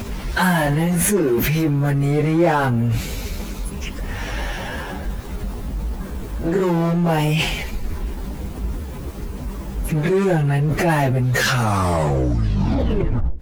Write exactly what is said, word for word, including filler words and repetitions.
อ่านหนังสือพิมพ์วันนี้หรือยังรู้ไหมเรื่องนั้นกลายเป็นข่าว